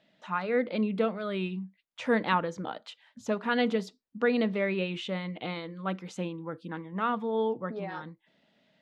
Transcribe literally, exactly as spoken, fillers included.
tired and you don't really churn out as much. So kind of just bringing a variation and, like you're saying, working on your novel, working yeah. on